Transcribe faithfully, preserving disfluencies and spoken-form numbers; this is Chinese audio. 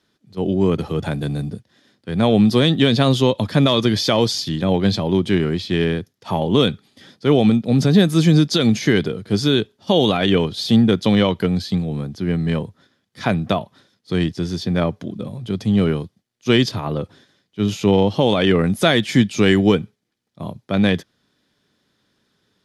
说乌俄的和谈等等等。对，那我们昨天有点像是说哦，看到了这个消息，然后我跟小鹿就有一些讨论，所以我们我们呈现的资讯是正确的，可是后来有新的重要更新，我们这边没有看到，所以这是现在要补的哦。就听友有追查了，就是说后来有人再去追问啊 ，Bannett